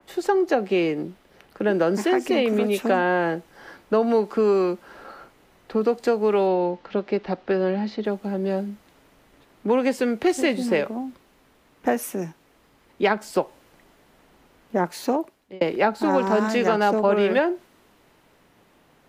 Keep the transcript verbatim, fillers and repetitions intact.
추상적인 그런 넌센스의 의미니까 그렇죠. 너무 그 도덕적으로 그렇게 답변을 하시려고 하면 모르겠으면 패스해 주세요. 패스. 약속. 약속? 예, 약속을 아, 던지거나 약속을... 버리면